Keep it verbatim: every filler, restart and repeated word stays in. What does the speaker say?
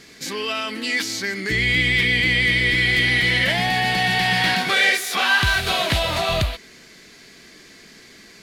Славні сини.